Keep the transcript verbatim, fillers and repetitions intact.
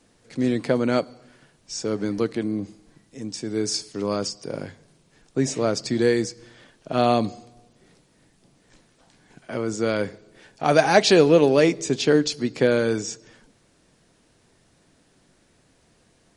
Communion coming up, so I've been looking into this for the last, uh, at least the last two days. Um, I was, uh, I was actually a little late to church because